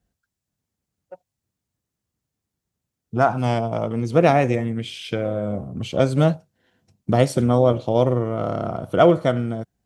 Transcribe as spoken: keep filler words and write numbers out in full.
لا انا بالنسبه لي عادي يعني، مش مش ازمه. بحس ان هو الحوار آه، في الاول كان